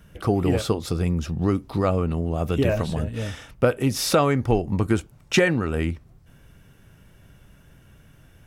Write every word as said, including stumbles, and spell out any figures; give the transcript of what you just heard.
called all yeah. sorts of things, root grow and all other yeah, different ones. Yeah. But it's so important because generally